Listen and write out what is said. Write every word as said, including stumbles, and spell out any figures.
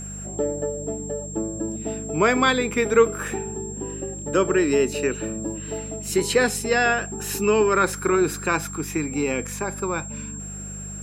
Мой маленький друг, добрый вечер. Сейчас я снова раскрою сказку Сергея Аксакова